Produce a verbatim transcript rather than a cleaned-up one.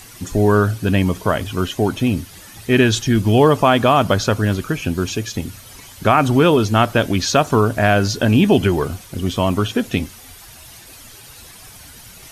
for the name of Christ. Verse fourteen. It is to glorify God by suffering as a Christian. Verse sixteen. God's will is not that we suffer as an evildoer, as we saw in verse fifteen.